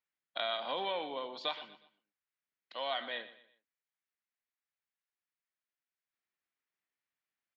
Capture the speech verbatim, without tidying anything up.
آه هو و- وصاحبه. هو عماد.